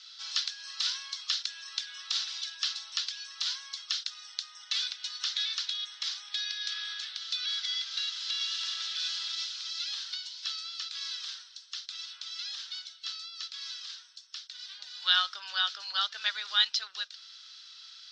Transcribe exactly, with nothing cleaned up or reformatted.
Welcome, welcome, welcome everyone to Whip